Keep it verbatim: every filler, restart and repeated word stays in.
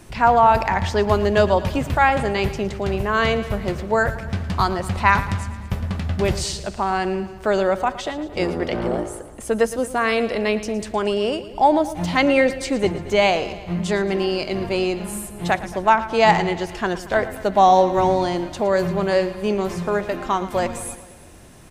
Kellogg actually won the Nobel Peace Prize in nineteen twenty-nine for his work on this pact, which upon further reflection is ridiculous. So this was signed in nineteen twenty-eight. Almost ten years to the day, Germany invades Czechoslovakia, and it just kind of starts the ball rolling towards one of the most horrific conflicts